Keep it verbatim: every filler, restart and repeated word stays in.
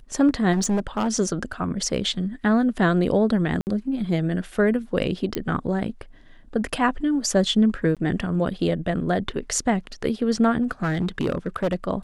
Sometimes, in the pauses of the conversation, Alan found the older man looking at him in a furtive way he did not like, but the captain was such an improvement on what he had been led to expect that he was not inclined to be overcritical.